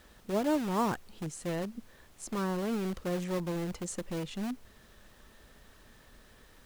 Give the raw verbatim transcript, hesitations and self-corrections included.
"What a lot," he said, smiling in pleasurable anticipation.